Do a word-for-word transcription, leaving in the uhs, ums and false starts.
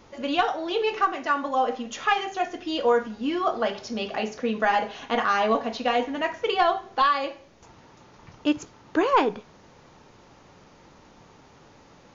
video. Leave me a comment down below if you try this recipe or if you like to make ice cream bread, and I will catch you guys in the next video. Bye! It's bread.